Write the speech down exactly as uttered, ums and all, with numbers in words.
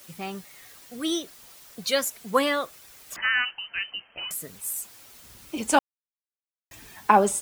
thing. We just, well, it's I was